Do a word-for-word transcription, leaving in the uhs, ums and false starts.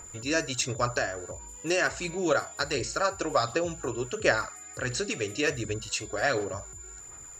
vendita di cinquanta euro. Nella figura a destra trovate un prodotto che ha prezzo di vendita di venticinque euro.